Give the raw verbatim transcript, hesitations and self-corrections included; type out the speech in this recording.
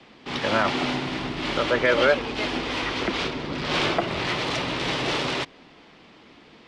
Genau. Dat ik even.